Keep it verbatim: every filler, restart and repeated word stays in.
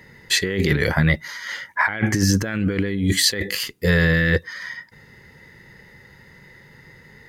şeye geliyor. Hani her diziden böyle yüksek e,